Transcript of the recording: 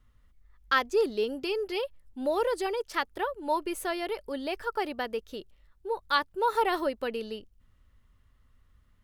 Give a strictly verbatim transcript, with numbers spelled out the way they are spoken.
ଆଜି ଲିଙ୍କ୍‌ଡ୍‌ଇନ୍‌ରେ ମୋର ଜଣେ ଛାତ୍ର ମୋ ବିଷୟରେ ଉଲ୍ଲେଖ କରିବା ଦେଖି ମୁଁ ଆତ୍ମହରା ହୋଇପଡ଼ିଲି।